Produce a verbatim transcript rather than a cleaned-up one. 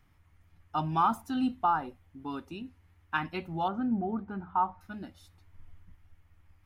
A masterly pie, Bertie, and it wasn't more than half finished.